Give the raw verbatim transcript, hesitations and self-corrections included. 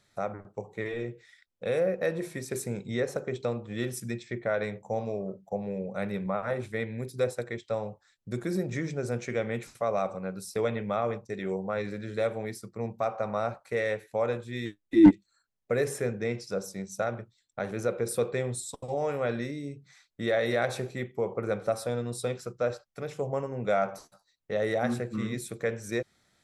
sabe? Porque é, é difícil, assim, e essa questão de eles se identificarem como, como animais vem muito dessa questão do que os indígenas antigamente falavam, né? Do seu animal interior, mas eles levam isso para um patamar que é fora de precedentes, assim, sabe? Às vezes a pessoa tem um sonho ali e aí acha que, pô, por exemplo, tá sonhando num sonho que você está transformando num gato. E aí acha que Uhum. isso quer dizer